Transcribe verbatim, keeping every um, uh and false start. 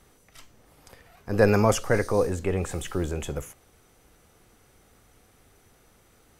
And then the most critical is getting some screws into the